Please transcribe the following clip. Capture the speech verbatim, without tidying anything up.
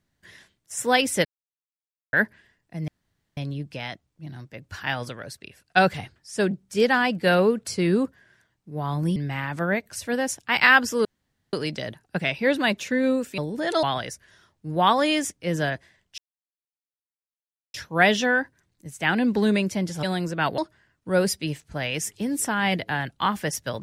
slice it, and then you get, you know, big piles of roast beef. Okay, so did I go to Wally Mavericks for this? I absolutely did. Okay, here's my true feel. Little Wally's. Wally's is a treasure. It's down in Bloomington. Just feelings about well, roast beef place inside an office building.